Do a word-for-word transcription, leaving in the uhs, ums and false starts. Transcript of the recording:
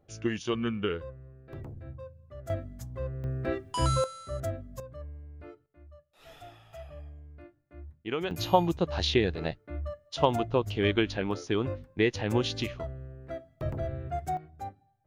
수도 있었는데. 이러면 처음부터 다시 해야 되네. 처음부터 계획을 잘못 세운 내 잘못이지. 휴.